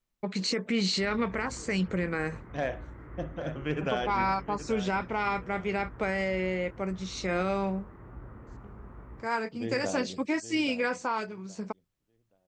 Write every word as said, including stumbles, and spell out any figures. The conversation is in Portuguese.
O que tinha pijama pra sempre, né? É, Roupa verdade, pra, pra sujar, verdade, pra, pra virar é, pano de chão. Cara, que interessante, verdade, porque assim, verdade, engraçado, você verdade, verdade.